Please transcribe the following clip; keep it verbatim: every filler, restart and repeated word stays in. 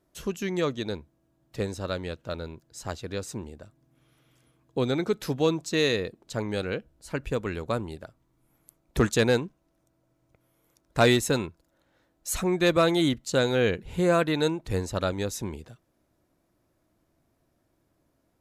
소중히 여기는 된 사람이었다는 사실이었습니다. 오늘은 그 두 번째 장면을 살펴보려고 합니다. 둘째는 다윗은 상대방의 입장을 헤아리는 된 사람이었습니다.